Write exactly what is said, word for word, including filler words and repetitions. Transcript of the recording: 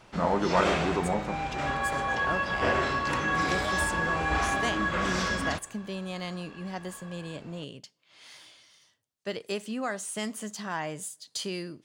Now I'll get why they do the multi. Okay, get the single-use thing because that's convenient and you, you have this immediate need. But if you are sensitized to